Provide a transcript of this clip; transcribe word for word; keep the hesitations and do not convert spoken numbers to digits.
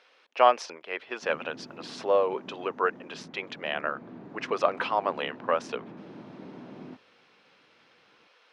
Johnson gave his evidence in a slow, deliberate, and distinct manner, which was uncommonly impressive.